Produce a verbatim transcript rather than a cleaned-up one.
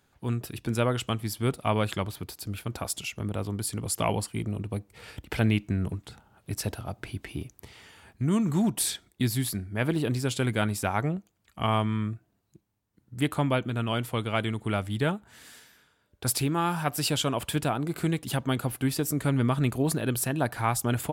Und ich bin selber gespannt, wie es wird, aber ich glaube, es wird ziemlich fantastisch, wenn wir da so ein bisschen über Star Wars reden und über die Planeten und et cetera pp. Nun gut, ihr Süßen, mehr will ich an dieser Stelle gar nicht sagen. Ähm, wir kommen bald mit einer neuen Folge Radio Nukular wieder. Das Thema hat sich ja schon auf Twitter angekündigt. Ich habe meinen Kopf durchsetzen können. Wir machen den großen Adam Sandler Cast. Meine